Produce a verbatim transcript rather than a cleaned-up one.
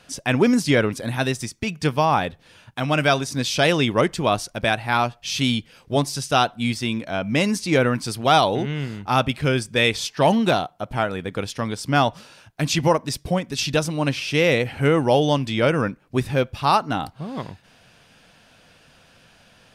and women's deodorants and how there's this big divide. And one of our listeners, Shaylee, wrote to us about how she wants to start using uh, men's deodorants as well mm. uh, because they're stronger, apparently. They've got a stronger smell. And she brought up this point that she doesn't want to share her roll-on deodorant with her partner. Oh.